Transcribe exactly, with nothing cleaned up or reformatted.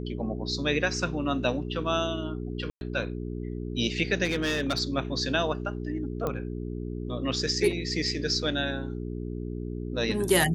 que como consume grasas uno anda mucho más mucho más estable. Y fíjate que me, me, ha, me ha funcionado bastante bien hasta ahora. No, no sé si, sí. si, si te suena la dieta. Ya.